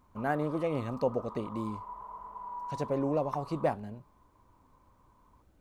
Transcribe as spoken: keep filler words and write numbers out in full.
หน้านี้ก็ยังเห็นทำตัวปกติดีเขาจะไปรู้แล้วว่าเขาคิดแบบนั้น